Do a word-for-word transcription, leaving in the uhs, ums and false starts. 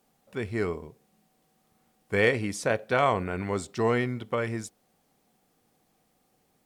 the hill. There he sat down and was joined by his